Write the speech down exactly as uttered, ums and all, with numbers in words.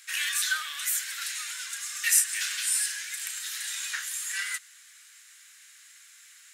Geht's los? Ist